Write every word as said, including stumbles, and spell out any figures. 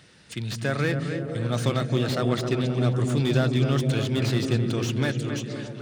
Finisterre, en una zona cuyas aguas tienen una profundidad de unos tres mil seiscientos metros.